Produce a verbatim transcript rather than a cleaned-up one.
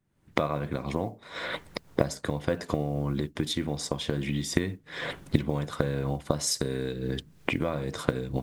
part avec l'argent. Parce qu'en fait, quand les petits vont sortir du lycée, ils vont être en face, euh, tu vas être en